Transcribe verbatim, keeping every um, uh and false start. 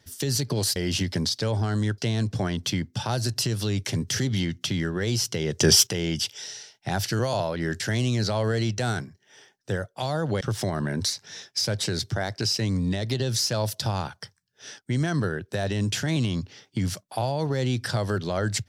physical stage, you can still harm your standpoint to positively contribute to your race day at this stage. After all, your training is already done. There are ways to performance, such as practicing negative self-talk. Remember that in training, you've already covered large